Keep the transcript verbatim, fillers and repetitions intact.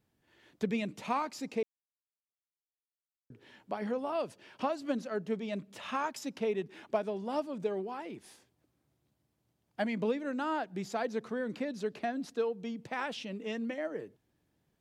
to be intoxicated by her love. Husbands are to be intoxicated by the love of their wife. I mean, believe it or not, besides a career and kids, there can still be passion in marriage.